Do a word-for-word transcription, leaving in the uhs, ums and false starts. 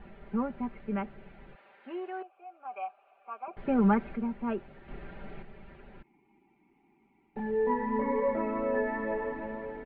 到着します。黄色い線まで下がってお待ちください。